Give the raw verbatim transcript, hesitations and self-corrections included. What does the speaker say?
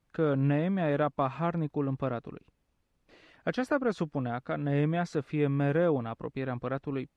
că Neemia era paharnicul împăratului. Aceasta presupunea ca Neemia să fie mereu în apropierea împăratului